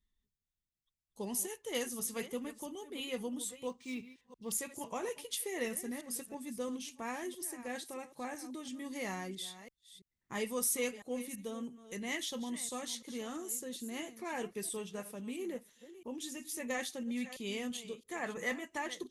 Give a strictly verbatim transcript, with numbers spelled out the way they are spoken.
Com certeza, você vai ter uma economia. Vamos supor que você. co- Olha que diferença, né? Você convidando os pais, você gasta lá quase dois mil reais. Aí você convidando, né? Chamando só as crianças, né? Claro, pessoas da família. Vamos dizer que você gasta mil e quinhentos. do- Cara, é metade do